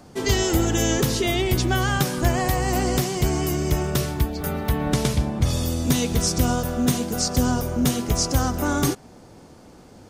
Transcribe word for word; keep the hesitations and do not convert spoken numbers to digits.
Stop, make it stop, make it stop. I'm